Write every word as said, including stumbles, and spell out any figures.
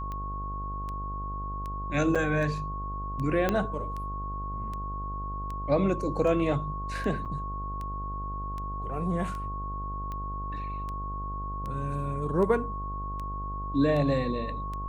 يلا يا باشا، دوري انا. غرف. مم. عملة اوكرانيا. اوكرانيا. آه، الروبل. لا لا لا.